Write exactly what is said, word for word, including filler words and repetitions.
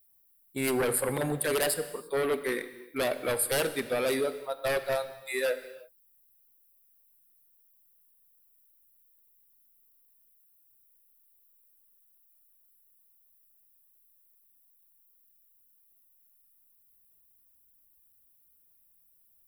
Y de igual forma, muchas gracias por todo lo que, la, la oferta y toda la ayuda que me has dado cada día.